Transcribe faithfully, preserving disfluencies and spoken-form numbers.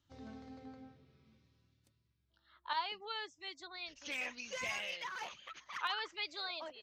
I was vigilante. Sammy's dead. I was vigilante.